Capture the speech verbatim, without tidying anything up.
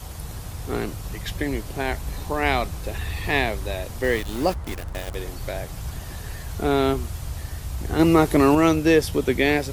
I'm extremely proud to have that. Very lucky to have it, in fact. Uh, I'm not going to run this with the gas